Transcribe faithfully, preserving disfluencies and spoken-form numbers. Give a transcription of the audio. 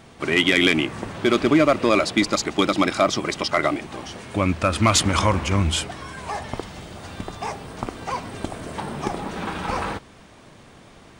Sobre ella y Lenny, pero te voy a dar todas las pistas que puedas manejar sobre estos cargamentos. Cuantas más mejor, Jones.